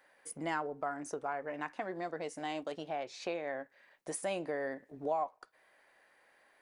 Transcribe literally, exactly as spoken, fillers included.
now a burn survivor, and I can't remember his name, but he had Cher, the singer, walk